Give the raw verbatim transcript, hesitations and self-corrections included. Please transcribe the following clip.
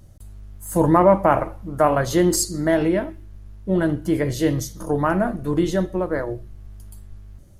Formava part de la gens Mèlia, una antiga gens romana d'origen plebeu.